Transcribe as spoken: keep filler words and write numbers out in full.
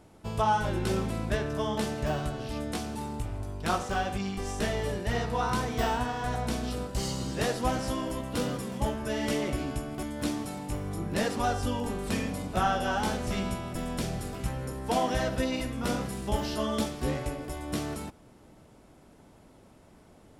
Pas le mettre en cage, car sa vie c'est les voyages. Les oiseaux de mon pays, tous les oiseaux du paradis, me font rêver, me font chanter.